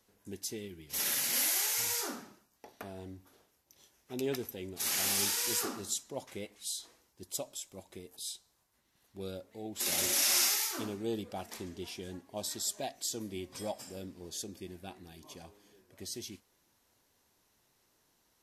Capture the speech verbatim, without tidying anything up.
material. Um, and the other thing that I found is that the sprockets, the top sprockets, were also in a really bad condition. I suspect somebody had dropped them or something of that nature, because as you